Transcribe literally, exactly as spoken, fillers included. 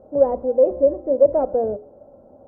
Congratulations to the couple.